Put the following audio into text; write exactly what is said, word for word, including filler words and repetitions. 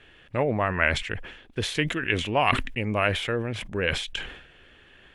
No, my master, the secret is locked in thy servant's breast.